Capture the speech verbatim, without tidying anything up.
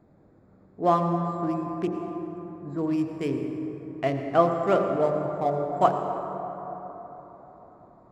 Wang Sui Pick, Zoe Tay, and Alfred Wong Hong Kwok.